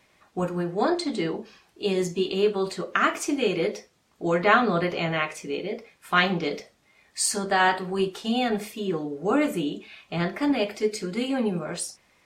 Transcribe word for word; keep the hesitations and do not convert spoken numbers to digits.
What we want to do is be able to activate it or download it and activate it, find it, so that we can feel worthy and connected to the universe